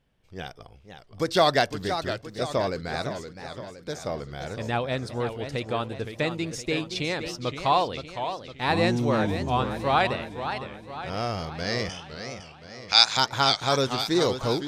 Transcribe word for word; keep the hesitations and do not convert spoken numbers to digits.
You're not long. You're not long. But y'all got the victory. Got the That's all that matters. That's all that matters. That's all that matters. And now Ensworth will take on the defending state champs, McCallie, at Ensworth on Friday. Oh, man. How, how, how does it feel, Coach?